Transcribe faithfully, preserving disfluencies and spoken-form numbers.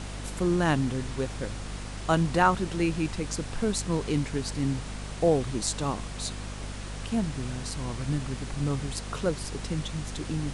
philandered with her. Undoubtedly, he takes a personal interest in all his stars. Canby, I saw, remembered the promoter's close attentions to Enid